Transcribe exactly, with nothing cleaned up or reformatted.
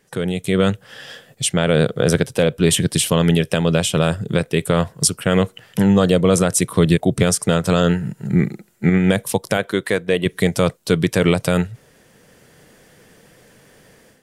környékében, és már ezeket a településeket is valamennyire támadás alá vették az ukránok. Nagyjából az látszik, hogy Kupjanszknál talán megfogták őket, de egyébként a többi területen